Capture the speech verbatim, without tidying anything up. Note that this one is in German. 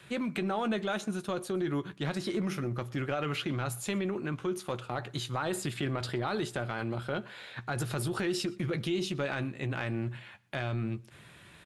eben genau in der gleichen Situation, die du, die hatte ich eben schon im Kopf, die du gerade beschrieben hast. Zehn Minuten Impulsvortrag. Ich weiß, wie viel Material ich da reinmache. Also versuche ich, über, gehe ich über ein, in einen, ähm,